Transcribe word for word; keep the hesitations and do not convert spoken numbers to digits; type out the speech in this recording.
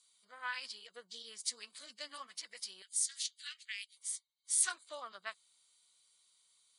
Variety of these to include the normativity of social contracts, some form of